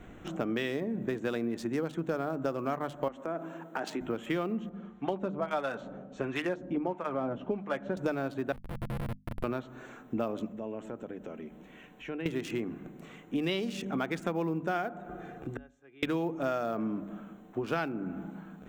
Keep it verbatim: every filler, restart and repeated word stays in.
També des de la iniciativa ciutadana de donar resposta a situacions moltes vegades senzilles i moltes vegades complexes de necessitats del, del nostre territori. Això neix així i neix amb aquesta voluntat de seguir-ho eh, posant